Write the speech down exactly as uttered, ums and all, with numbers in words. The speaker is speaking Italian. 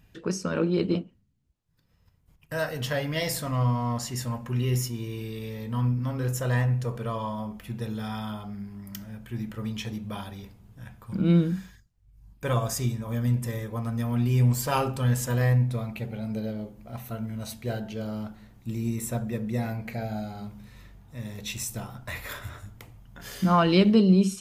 Per questo me lo chiedi. Eh, cioè, i miei sono, sì, sono pugliesi, non, non del Salento, però più, della, mm, più di provincia di Bari, ecco. Mm. Però sì, ovviamente quando andiamo lì un salto nel Salento, anche per andare a farmi una spiaggia lì, sabbia bianca, eh, ci sta, ecco. No, lì è bellissimo.